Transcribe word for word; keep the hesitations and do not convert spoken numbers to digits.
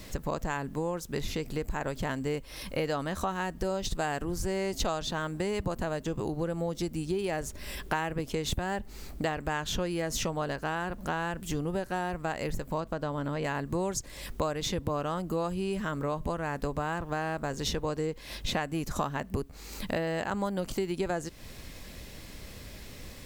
ارتفاعات البرز به شکل پراکنده ادامه خواهد داشت و روز چهارشنبه با توجه به عبور موج دیگه‌ای از غرب کشور در بخش‌هایی از شمال غرب، غرب، جنوب غرب و ارتفاعات و دامنه‌های البرز بارش باران گاهی همراه با رعد و برق و وزش باد شدید خواهد بود. اما نکته دیگه وزش